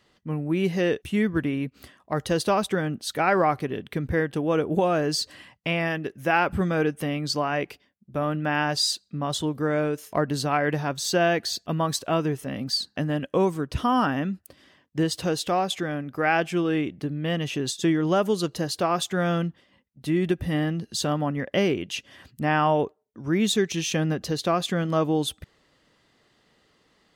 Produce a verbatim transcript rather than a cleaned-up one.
When we hit puberty, our testosterone skyrocketed compared to what it was, and that promoted things like bone mass, muscle growth, our desire to have sex, amongst other things. And then over time, this testosterone gradually diminishes. So your levels of testosterone do depend some on your age. Now, research has shown that testosterone levels